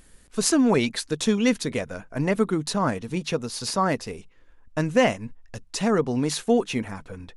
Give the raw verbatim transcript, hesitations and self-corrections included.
For some weeks, the two lived together and never grew tired of each other's society. And then, a terrible misfortune happened.